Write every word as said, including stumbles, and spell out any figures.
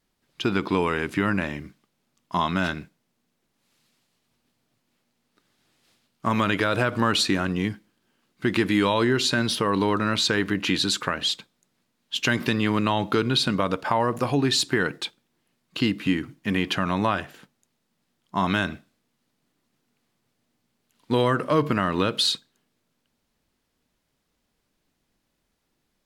to the glory of your name. Amen. Almighty God, have mercy on you, forgive you all your sins through our Lord and our Savior, Jesus Christ. Strengthen you in all goodness, and by the power of the Holy Spirit, keep you in eternal life. Amen. Lord, open our lips,